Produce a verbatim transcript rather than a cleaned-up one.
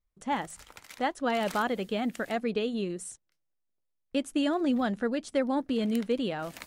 test. That's why I bought it again for everyday use. It's the only one for which there won't be a new video.